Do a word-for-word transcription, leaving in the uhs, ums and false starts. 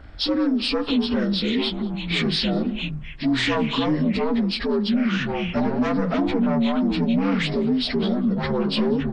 Certain circumstances, she said, you showed great indulgence towards me, and it never entered my mind to wish the least resentment towards you.